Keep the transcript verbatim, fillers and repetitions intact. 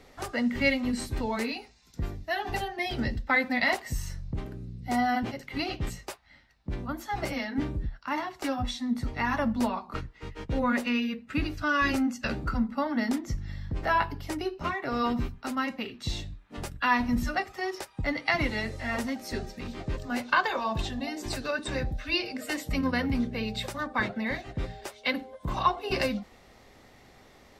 and create a new story. Then I'm gonna name it Partner X and hit create. Once I'm in, I have the option to add a block or a predefined uh, component that can be part of uh, my page. I can select it and edit it as it suits me. My other option is to go to a pre-existing landing page for a partner and copy a